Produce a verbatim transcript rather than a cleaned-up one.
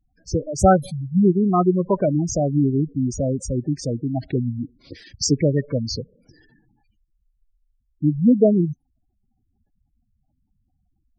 Ça, ça a viré, demandez-moi pas comment, ça a viré, puis ça, ça a été, ça a été Marc Olivier. C'est correct comme ça. Et Dieu donne